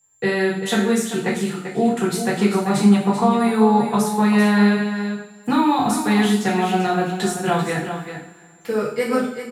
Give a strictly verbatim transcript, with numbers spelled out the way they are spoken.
yy, przebłyski takich uczuć, takiego właśnie niepokoju o swoje, no, o swoje życie może nawet, czy zdrowie. To jego